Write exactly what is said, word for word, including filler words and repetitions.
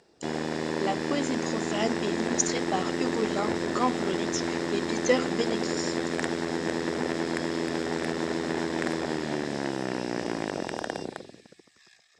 La poésie profane est illustrée par Hugolin au camp colorique et Peter Benecke.